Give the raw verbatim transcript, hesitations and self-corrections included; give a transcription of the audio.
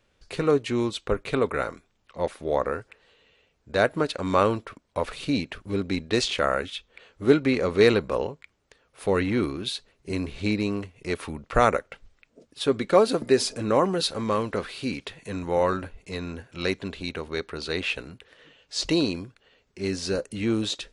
kilojoules per kilogram of water, that much amount of heat will be discharged, will be available for use in heating a food product. So because of this enormous amount of heat involved in latent heat of vaporization, steam is uh, used